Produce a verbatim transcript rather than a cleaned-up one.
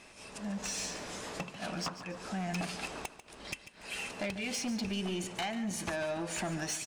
That's, that was a good plan. There do seem to be these ends, though, from the